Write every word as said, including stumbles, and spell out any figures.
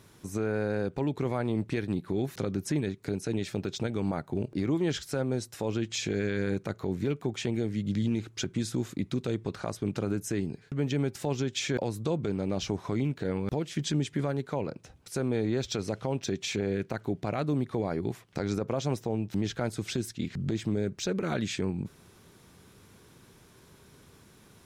z polukrowaniem pierników, tradycyjne kręcenie świątecznego maku i również chcemy stworzyć taką wielką księgę wigilijnych przepisów i tutaj pod hasłem tradycyjnych. Będziemy tworzyć ozdoby na naszą choinkę, poćwiczymy śpiewanie kolęd. Chcemy jeszcze zakończyć taką paradą Mikołajów, także zapraszam stąd mieszkańców wszystkich, byśmy przebrali się